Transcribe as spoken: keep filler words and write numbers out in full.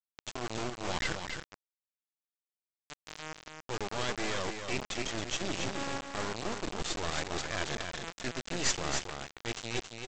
two load washer, for the Y B L eight two two G, a removable slide was added to the D slide, making it